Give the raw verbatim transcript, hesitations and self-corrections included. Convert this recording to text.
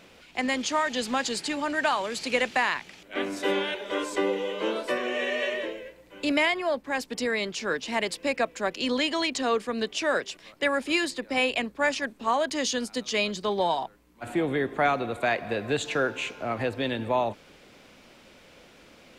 and then charge as much as two hundred dollars to get it back. Emmanuel Presbyterian Church had its pickup truck illegally towed from the church. They refused to pay and pressured politicians to change the law. I feel very proud of the fact that this church uh, has been involved.